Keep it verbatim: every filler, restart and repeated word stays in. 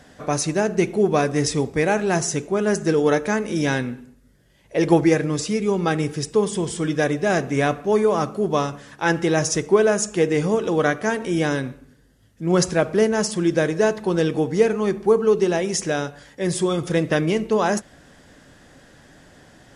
capacidad de Cuba de superar las secuelas del huracán Ian. El gobierno sirio manifestó su solidaridad de apoyo a Cuba ante las secuelas que dejó el huracán Ian. Nuestra plena solidaridad con el gobierno y pueblo de la isla en su enfrentamiento a